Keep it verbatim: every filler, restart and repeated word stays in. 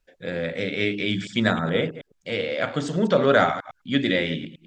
eh, e, e- e il finale. E a questo punto allora io direi